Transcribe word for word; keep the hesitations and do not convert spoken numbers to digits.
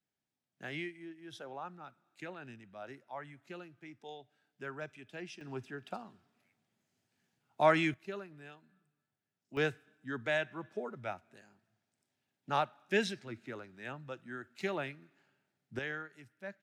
Now, you, you, you say, well, I'm not killing anybody. Are you killing people, their reputation with your tongue? Are you killing them with your bad report about them? Not physically killing them, but you're killing their effectiveness.